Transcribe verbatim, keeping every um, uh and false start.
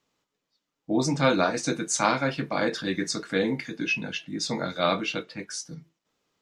Rosenthal leistete zahlreiche Beiträge zur quellenkritischen Erschließung arabischer Texte.